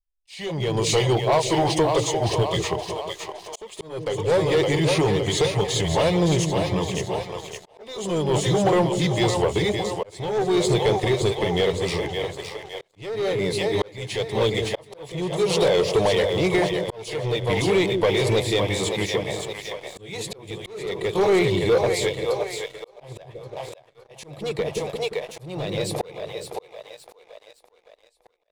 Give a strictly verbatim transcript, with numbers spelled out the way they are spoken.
Чем я насолил автору, что он так скучно пишет? Собственно, тогда я и решил написать максимально нескучную книгу. Полезную, но с юмором и без воды, основываясь на конкретных примерах из жизни. Я реалист, и в отличие от многих авторов, не утверждаю, что моя книга — волшебная пилюля и полезна всем без исключения. Но есть аудитория, которая ее оценит. О чем книга? О чем книга? Внимание, спойлер.